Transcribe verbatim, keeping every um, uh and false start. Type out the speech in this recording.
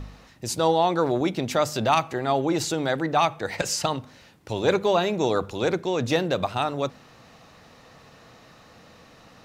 It's no longer, well, we can trust the doctor. No, we assume every doctor has some political angle or political agenda behind what